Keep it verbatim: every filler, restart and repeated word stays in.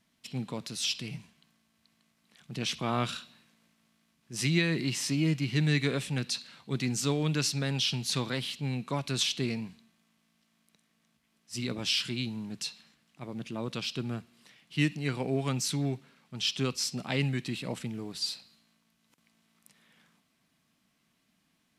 Gottes stehen. Und er sprach: Siehe, ich sehe die Himmel geöffnet und den Sohn des Menschen zur Rechten Gottes stehen. Sie aber schrien, mit, aber mit lauter Stimme, hielten ihre Ohren zu und stürzten einmütig auf ihn los.